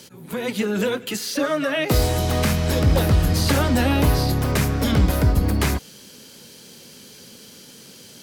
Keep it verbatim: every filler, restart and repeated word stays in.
The way you look is so nice, so nice.